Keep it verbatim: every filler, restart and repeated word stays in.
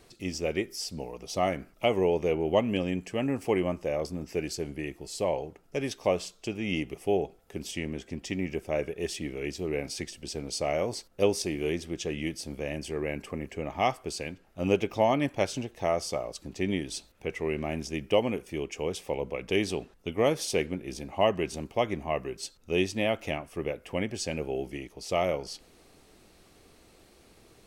is that it's more of the same. Overall, there were one million two hundred forty-one thousand thirty-seven vehicles sold. That is close to the year before. Consumers continue to favour S U Vs with around sixty percent of sales. L C Vs, which are utes and vans, are around twenty-two point five percent, and the decline in passenger car sales continues. Petrol remains the dominant fuel choice, followed by diesel. The growth segment is in hybrids and plug-in hybrids. These now account for about twenty percent of all vehicle sales.